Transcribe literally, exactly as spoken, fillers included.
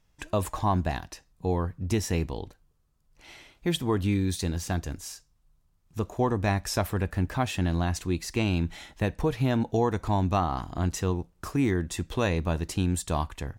of combat or disabled. Here's the word used in a sentence. The quarterback suffered a concussion in last week's game that put him hors de combat until cleared to play by the team's doctor.